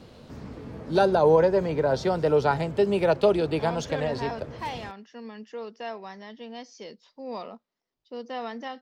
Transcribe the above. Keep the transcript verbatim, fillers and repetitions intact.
Las labores de migración de los agentes migratorios, díganos qué necesitan. 太阳之门只有在玩家这应该写错了，就在玩家